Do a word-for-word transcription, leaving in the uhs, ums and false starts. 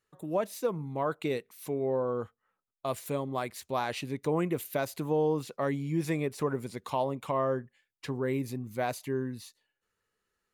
What's the market for a film like Splash? Is it going to festivals? Are you using it sort of as a calling card to raise investors?